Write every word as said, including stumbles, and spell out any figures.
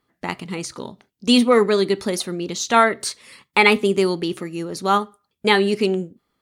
back in high school. These were a really good place for me to start, and I think they will be for you as well. Now, you can